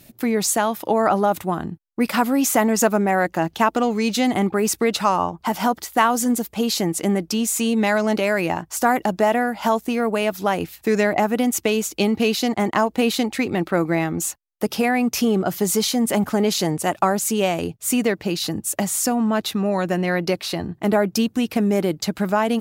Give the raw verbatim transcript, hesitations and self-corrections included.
for yourself or a loved one. Recovery Centers of America, Capital Region, and Bracebridge Hall have helped thousands of patients in the D C, Maryland area start a better, healthier way of life through their evidence-based inpatient and outpatient treatment programs. The caring team of physicians and clinicians at R C A see their patients as so much more than their addiction and are deeply committed to providing